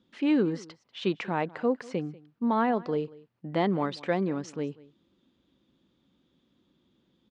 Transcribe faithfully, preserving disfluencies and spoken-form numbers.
Confused, she tried coaxing, mildly, then more strenuously.